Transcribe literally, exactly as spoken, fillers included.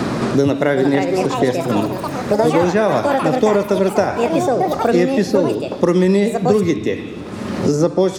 да направи нещо съществено. Продължава на втората врата и е писал, промени другите. Започва